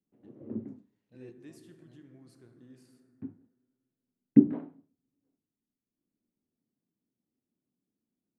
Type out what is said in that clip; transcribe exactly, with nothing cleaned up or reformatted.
É, desse tipo de música, isso.